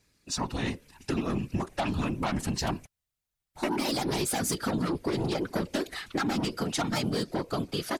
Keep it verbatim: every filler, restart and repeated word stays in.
sau thuế, tương ứng mức tăng hơn ba mươi phần trăm. Hôm nay là ngày giao dịch không hưởng quyền nhận cổ tức năm hai nghìn không trăm hai mươi của công ty phát